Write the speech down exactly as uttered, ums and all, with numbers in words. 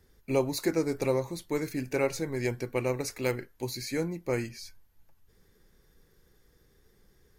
La búsqueda de trabajos puede filtrarse mediante palabras clave, posición y país.